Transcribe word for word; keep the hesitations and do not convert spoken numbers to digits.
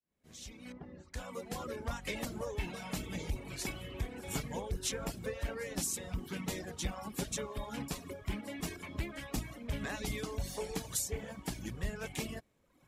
She's covered what a rock and roll means. Remote your very simply made a jump for joy. Now your folks said you never can.